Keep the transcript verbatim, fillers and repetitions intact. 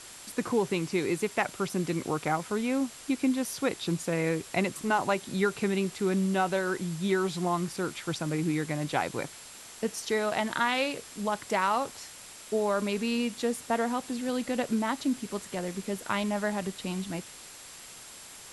The cool thing too is if that person didn't work out for you, you can just switch and say, and it's not like you're committing to another years long search for somebody who you're going to jive with. It's true. And I lucked out, or maybe just BetterHelp is really good at matching people together because I never had to change my